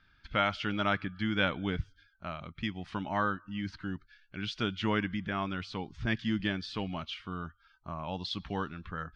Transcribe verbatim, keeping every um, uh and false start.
pastor, and then I could do that with uh, people from our youth group. And just a joy to be down there. So thank you again so much for uh, all the support and prayer.